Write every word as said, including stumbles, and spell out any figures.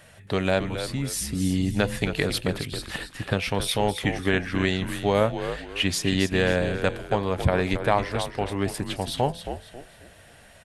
Dans l'âme aussi, si Nothing Else Matters. C'est une chanson que je voulais jouer une fois. J'ai essayé de- d'apprendre à faire la guitare juste pour jouer cette chanson.